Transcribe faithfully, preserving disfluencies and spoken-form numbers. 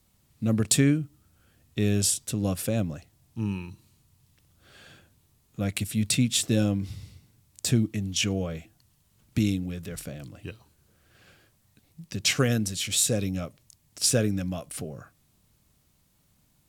Number two is to love family. Mm. Like if you teach them to enjoy being with their family, yeah. the trends that you're setting up, setting them up for,